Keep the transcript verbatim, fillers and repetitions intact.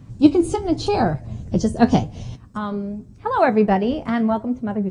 You can sit in a chair. It's just, okay. Um, hello, everybody, and welcome to Mother